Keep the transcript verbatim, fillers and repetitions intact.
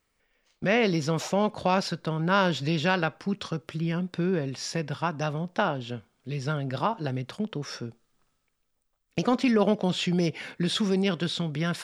Mais les enfants croissent en âge, déjà la poutre plie un peu, elle cédera davantage. Les ingrats la mettront au feu. Et quand ils l'auront consumée, le souvenir de son bienfait